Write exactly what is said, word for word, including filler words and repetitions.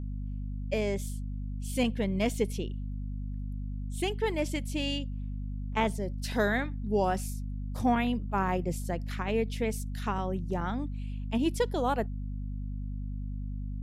is synchronicity. Synchronicity as a term was coined by the psychiatrist Carl Jung, and he took a lot of